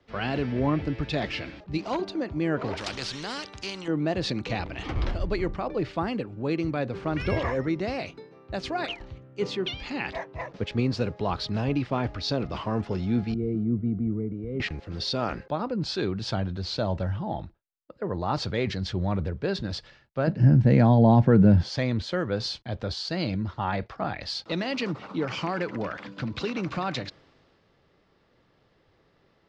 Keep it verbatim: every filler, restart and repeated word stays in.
for added warmth and protection. The ultimate miracle drug is not in your medicine cabinet, but you'll probably find it waiting by the front door every day. That's right, it's your pet, which means that it blocks ninety-five percent of the harmful U V A, U V B radiation from the sun. Bob and Sue decided to sell their home. There were lots of agents who wanted their business, but they all offered the same service at the same high price. Imagine you're hard at work, completing projects